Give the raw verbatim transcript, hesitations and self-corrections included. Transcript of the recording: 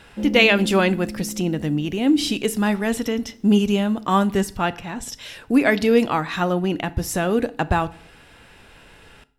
Today I'm joined with Christina the Medium. She is my resident medium on this podcast. We are doing our Halloween episode about